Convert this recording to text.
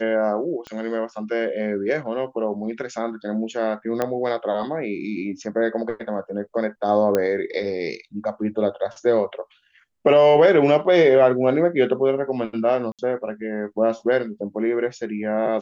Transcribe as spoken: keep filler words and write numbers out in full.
uh, es un anime bastante eh, viejo, ¿no? Pero muy interesante, tiene mucha, tiene una muy buena trama y, y siempre como que te mantiene conectado a ver eh, un capítulo atrás de otro. Pero, a ver, una, pues, algún anime que yo te puedo recomendar, no sé, para que puedas ver en tu tiempo libre sería